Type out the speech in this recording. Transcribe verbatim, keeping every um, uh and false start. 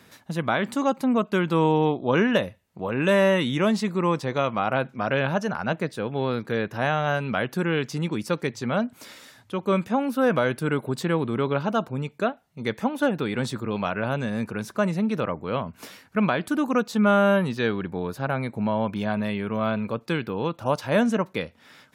사실 말투 같은 것들도 원래 원래 이런 식으로 제가 말 말을 하진 않았겠죠. 뭐 그 다양한 말투를 지니고 있었겠지만 조금 평소의 말투를 고치려고 노력을 하다 보니까 이게 평소에도 이런 식으로 말을 하는 그런 습관이 생기더라고요. 그럼 말투도 그렇지만 이제 우리 뭐 사랑해, 고마워, 미안해 이러한 것들도 더 자연스럽게